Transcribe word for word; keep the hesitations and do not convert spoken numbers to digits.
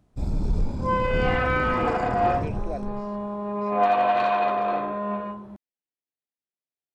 virtuales.